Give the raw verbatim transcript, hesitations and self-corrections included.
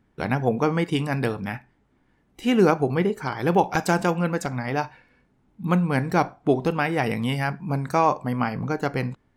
เหลือนะผมก็ไม่ทิ้งอันเดิมนะที่เหลือผมไม่ได้ขายแล้วบอกอาจารย์จะเอาเงินมาจากไหนล่ะมันเหมือนกับปลูกต้นไม้ใหญ่อย่างนี้ครับมันก็ใหม่ๆมันก็จะเป็น